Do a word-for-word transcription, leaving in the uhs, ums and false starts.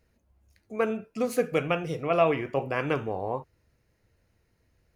มันรู้สึกเหมือนมันเห็นว่าเราอยู่ตรงนั้นน่ะหมอ